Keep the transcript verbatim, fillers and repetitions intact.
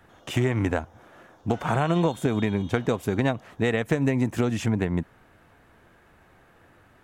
기회입니다. 뭐 바라는 거 없어요. 우리는 절대 없어요. 그냥 내일 에프엠 댕진 들어주시면 됩니다.